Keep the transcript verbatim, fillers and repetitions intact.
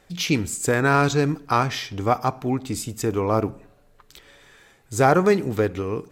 Čím scénářem až dva a půl tisíce dolarů. Zároveň uvedl,